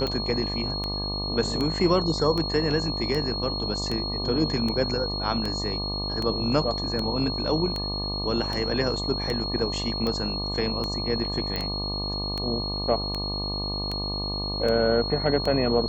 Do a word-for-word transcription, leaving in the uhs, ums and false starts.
شرط تجادل فيها، بس بيبقى في برضه ثوابت تانية لازم تجادل برضه، بس طريقة المجادلة بقى تبقى عاملة ازاي؟ هتبقى بالنقد صح. زي ما قلنا في الأول، ولا هيبقى ليها أسلوب حلو كده وشيك مثلا؟ فاهم قصدي؟ هي دي الفكرة يعني. مم، صح. آه في حاجة تانية برضه